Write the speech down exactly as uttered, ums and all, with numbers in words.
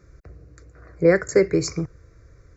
реакция песни